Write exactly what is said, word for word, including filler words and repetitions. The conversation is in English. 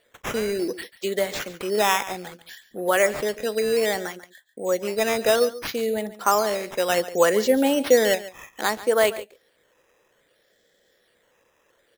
to do this and do that, and like, what is your career, and like, what are you gonna go to in college, or like, what is your major? And I feel like